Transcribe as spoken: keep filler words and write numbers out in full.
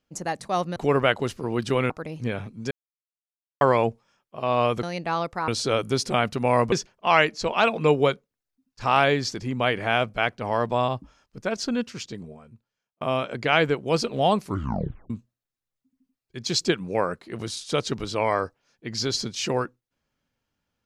to that twelve million quarterback whisperer will join it. Property. Yeah. Tomorrow, uh, the million dollar property. Uh, this time tomorrow. But all right. So I don't know what ties that he might have back to Harbaugh, but that's an interesting one. Uh, a guy that wasn't long for him. It just didn't work. It was such a bizarre existence, short